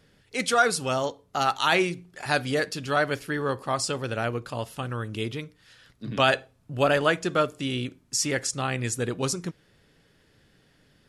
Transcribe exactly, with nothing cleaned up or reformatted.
It drives well. Uh, I have yet to drive a three-row crossover that I would call fun or engaging. Mm-hmm. But what I liked about the C X nine is that it wasn't... Com-